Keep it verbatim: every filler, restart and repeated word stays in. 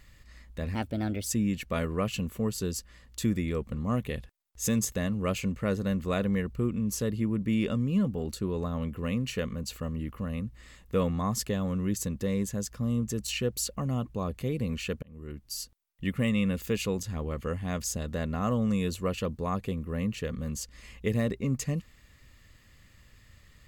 that have been under siege by Russian forces to the open market. Since then, Russian President Vladimir Putin said he would be amenable to allowing grain shipments from Ukraine, though Moscow in recent days has claimed its ships are not blockading shipping routes. Ukrainian officials, however, have said that not only is Russia blocking grain shipments, it had intent